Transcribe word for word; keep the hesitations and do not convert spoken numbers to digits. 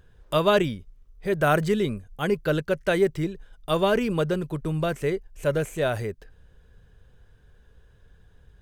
अवारी हे दार्जिलिंग आणि कलकत्ता येथील अवारी मदन कुटुंबाचे सदस्य आहेत.